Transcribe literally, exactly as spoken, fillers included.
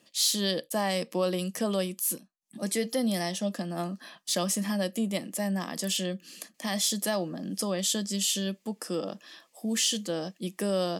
是在柏林克洛伊兹。我觉得对你来说可能熟悉它的地点在哪儿，就是它是在我们作为设计师不可忽视的一个